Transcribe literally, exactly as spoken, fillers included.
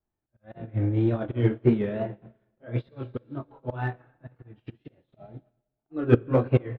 the idea of the uh, very size, but not quite method is just yet. So I'm going to do a vlog here